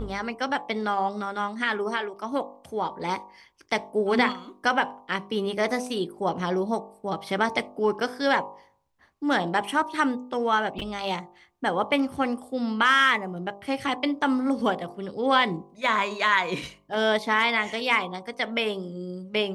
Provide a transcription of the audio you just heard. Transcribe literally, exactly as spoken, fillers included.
อย่างเงี้ยมันก็แบบเป็นน้องเนาะน้องฮารุฮารุก็หกขวบแล้วแต่กูดอ่ะอือหือก็แบบอ่ะปีนี้ก็จะสี่ขวบฮารุหกขวบใช่ป่ะแต่กูดก็คือแบบเหมือนแบบชอบทำตัวแบบยังไงอ่ะแบบว่าเป็นคนคุมบ้านอ่ะเหมือนแบบคล้ายๆเป็นตำรวจอ่ะคุณอ้วนใหญ่ใหญ่เออใช่นางก็ใหญ่นางก็จะเบ่งเบ่ง